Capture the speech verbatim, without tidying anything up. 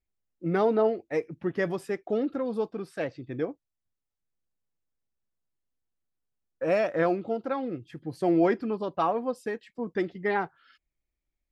Não, não, é porque é você contra os outros sete, entendeu? É, é um contra um. Tipo, são oito no total e você, tipo, tem que ganhar.